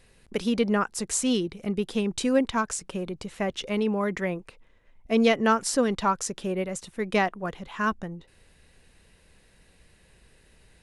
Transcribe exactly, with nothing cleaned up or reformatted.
But he did not succeed, and became too intoxicated to fetch any more drink, and yet not so intoxicated as to forget what had happened.